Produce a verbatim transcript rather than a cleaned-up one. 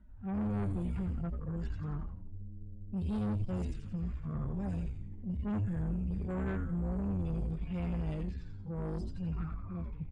Only they have what was taught. The hand placed from far away, and from whom the order of morning meal with ham and eggs, rolls, and hot coffee.